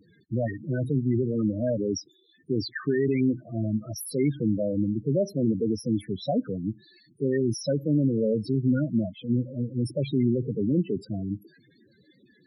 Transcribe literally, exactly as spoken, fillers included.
Right, and I think you hit it on the head is is creating um, a safe environment, because that's one of the biggest things for cycling. Is cycling on the roads is not much, and, and especially you look at the winter time.